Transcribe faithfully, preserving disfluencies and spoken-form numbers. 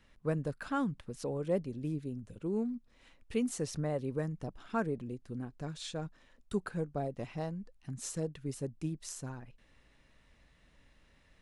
When the Count was already leaving the room, Princess Mary went up hurriedly to Natasha, took her by the hand, and said with a deep sigh,